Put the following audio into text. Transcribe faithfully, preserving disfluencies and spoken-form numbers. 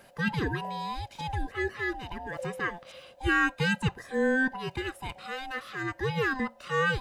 ก็เดี๋ยววันนี้ที่ดูข้างๆเนี่ยเดี๋ยวหมอจะสั่งยาแก้เจ็บคอยาแก้อักเสบให้นะคะแล้วก็ยาลดไข้